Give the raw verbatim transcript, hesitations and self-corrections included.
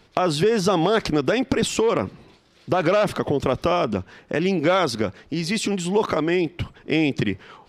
Às vezes a máquina da impressora, da gráfica contratada, ela engasga e existe um deslocamento entre